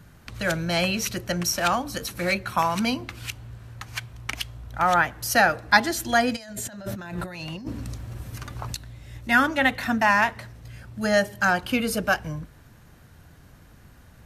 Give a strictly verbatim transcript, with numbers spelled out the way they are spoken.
They're amazed at themselves. It's very calming. All right, so I just laid in some of my green. Now I'm going to come back with uh, Cute as a Button.